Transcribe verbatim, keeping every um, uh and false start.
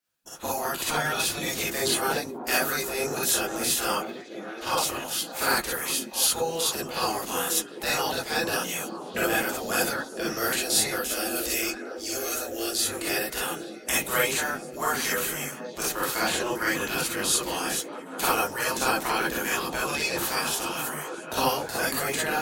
We'll work tirelessly to keep things running. Everything would suddenly stop. Hospitals, factories, schools, and power plants, they all depend on you. No matter the weather, emergency, or time of day, you are the ones who get it done. At Grainger, we're here for you with professional-grade industrial supplies. Count on real-time product availability and fast delivery. Call at Grainger dot com.